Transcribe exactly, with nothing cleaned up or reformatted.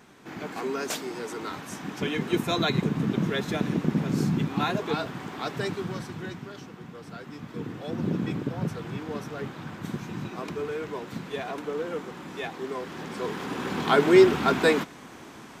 Okay. Unless he has announced. So you, you felt like you could put the pressure on him because it might have been... I, I think it was a great pressure because I did all of the big points and he was like unbelievable. Yeah, unbelievable. Yeah. You know, so I win, I think